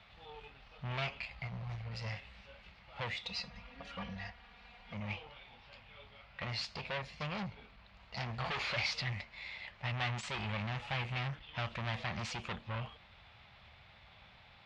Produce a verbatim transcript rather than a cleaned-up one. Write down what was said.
Mac and was a host or something. I've forgotten that. Anyway, gonna stick everything in. And goal first done by Man City right now, five nil, helping my fantasy football.